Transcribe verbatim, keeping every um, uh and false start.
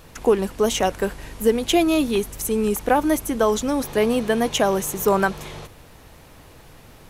В школьных площадках замечания есть, все неисправности должны устранить до начала сезона.